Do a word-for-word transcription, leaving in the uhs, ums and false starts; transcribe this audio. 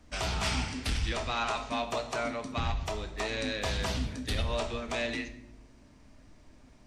De farofa botando pra fuder. Terror dos melis.